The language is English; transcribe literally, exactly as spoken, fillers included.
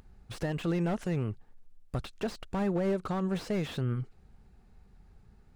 Substantially nothing, but just by way of conversation.